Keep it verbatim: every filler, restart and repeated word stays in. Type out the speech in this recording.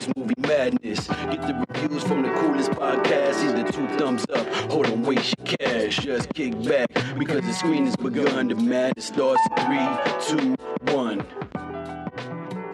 Movie madness. Get the reviews from the coolest podcast. He's the two thumbs up. Hold on, waste your cash. Just kick back because the screen has begun. The madness starts in three, two, one.